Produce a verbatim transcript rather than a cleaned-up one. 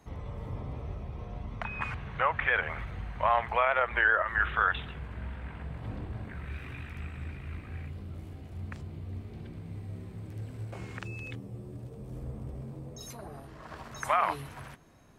No kidding. Well, I'm glad I'm there. I'm your first. Wow.